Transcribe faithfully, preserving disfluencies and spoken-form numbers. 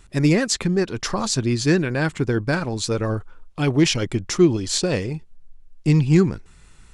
and the ants commit atrocities in and after their battles that are, I wish I could truly say, inhuman.